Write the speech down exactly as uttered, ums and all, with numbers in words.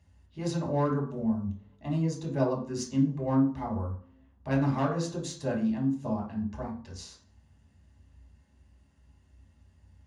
He is an orator born, and he has developed this inborn power by the hardest of study and thought and practice.